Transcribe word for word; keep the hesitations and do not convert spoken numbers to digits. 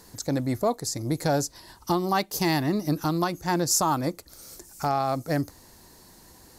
It's going to be focusing because unlike Canon and unlike Panasonic uh, and